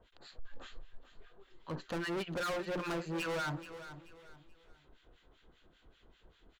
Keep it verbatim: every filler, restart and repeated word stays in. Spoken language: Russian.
Установить браузер Mozilla.